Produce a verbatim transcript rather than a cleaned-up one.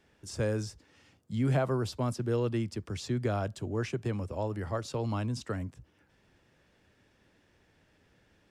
It says, you have a responsibility to pursue God, to worship him with all of your heart, soul, mind, and strength.